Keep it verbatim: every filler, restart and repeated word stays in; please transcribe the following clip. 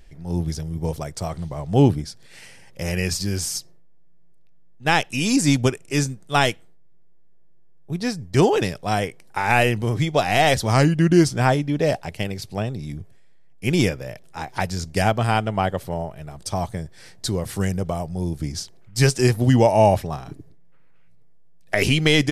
movies, and we both like talking about movies, and it's just not easy, but it's like we just doing it. Like I, when people ask, well, how you do this and how you do that, I can't explain to you any of that. I, I just got behind the microphone and I'm talking to a friend about movies, just if we were offline. And he may